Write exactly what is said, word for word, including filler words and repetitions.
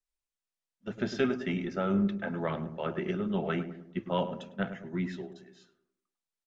The facility is owned and run by the Illinois Department of Natural Resources.